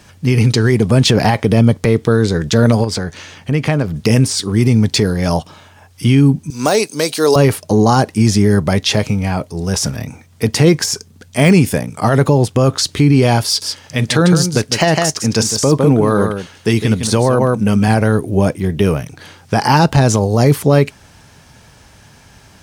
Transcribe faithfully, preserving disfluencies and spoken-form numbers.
needing to read a bunch of academic papers or journals or any kind of dense reading material, you might make your life a lot easier by checking out listening. It takes anything, articles, books, P D Fs, and turns, and turns the, text the text into, into spoken, spoken word, word that you can, that you absorb, can absorb no matter what you're doing. The app has a lifelike